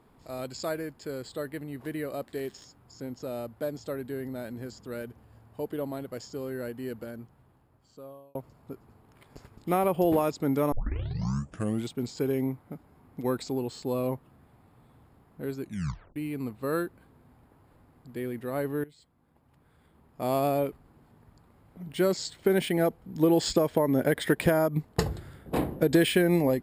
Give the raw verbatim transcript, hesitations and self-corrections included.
Uh, decided to start giving you video updates since uh, Ben started doing that in his thread. Hope you don't mind if I steal your idea, Ben. So, not a whole lot's been done. I've just been sitting. Work's a little slow. There's the E B and the vert. Daily drivers. Uh, just finishing up little stuff on the extra cab edition, like